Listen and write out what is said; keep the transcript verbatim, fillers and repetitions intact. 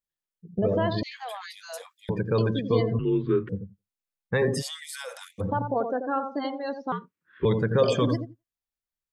Mesela şey de vardı. Portakallı çikolata. Muz zaten. Evet, işin güzeldi. Sen portakal sevmiyorsan. Portakal çok.